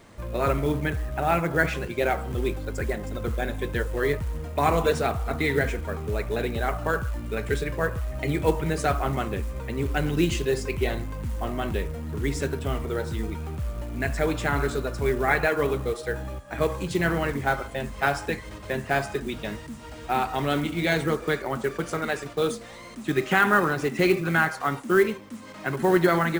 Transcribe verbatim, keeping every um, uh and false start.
a lot of movement, and a lot of aggression that you get out from the week. So that's, again, it's another benefit there for you. Bottle this up, not the aggression part, the like letting it out part, the electricity part, and you open this up on Monday, and you unleash this again on Monday to reset the tone for the rest of your week. And that's how we challenge ourselves. That's how we ride that roller coaster. I hope each and every one of you have a fantastic, fantastic weekend. Uh, I'm going to mute you guys real quick. I want you to put something nice and close to the camera. We're going to say, take it to the max on three. And before we do, I want to give